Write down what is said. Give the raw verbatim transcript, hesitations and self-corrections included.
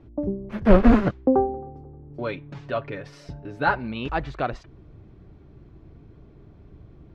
Wait, Duckus, is that me? I just gotta...